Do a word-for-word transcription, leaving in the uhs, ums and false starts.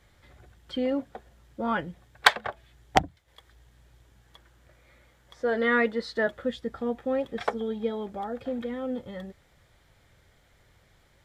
two, one. So now I just uh, push the call point, this little yellow bar came down, and